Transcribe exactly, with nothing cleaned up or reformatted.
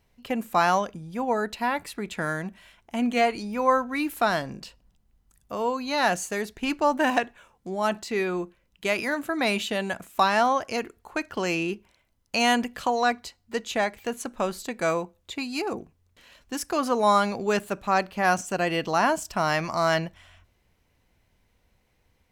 can file your tax return and get your refund. Oh yes, there's people that want to get your information, file it quickly, and collect the check that's supposed to go to you. This goes along with the podcast that I did last time on